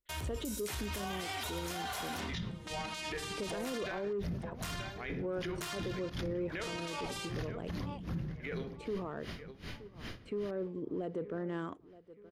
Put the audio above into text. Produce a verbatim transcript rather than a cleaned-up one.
such a disconcerting experience for me. Because I had always worked, had to work very hard to get people to like me. Too hard. Too hard led to burnout.